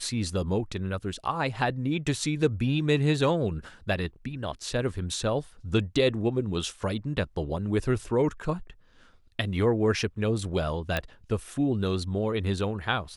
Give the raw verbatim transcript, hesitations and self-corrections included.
sees the mote in another's eye had need to see the beam in his own, that it be not said of himself, the dead woman was frightened at the one with her throat cut? And your worship knows well that the fool knows more in his own house